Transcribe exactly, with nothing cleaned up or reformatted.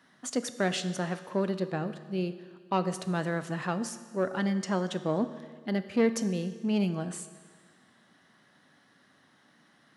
Last expressions I have quoted about the august mother of the house were unintelligible and appeared to me meaningless.